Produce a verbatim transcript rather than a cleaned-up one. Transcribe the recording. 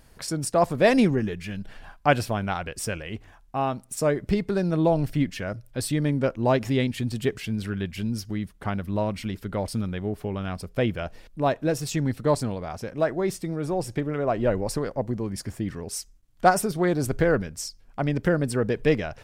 and stuff of any religion. I just find that a bit silly. Um, so people in the long future, assuming that like the ancient Egyptians' religions, we've kind of largely forgotten and they've all fallen out of favor. Like, let's assume we've forgotten all about it. Like, wasting resources, people are going to be like, yo, what's up with all these cathedrals? That's as weird as the pyramids. I mean, the pyramids are a bit bigger,